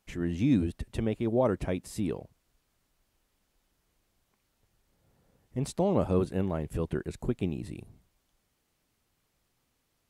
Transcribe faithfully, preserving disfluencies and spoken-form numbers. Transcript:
is used to make a watertight seal. Installing a hose inline filter is quick and easy.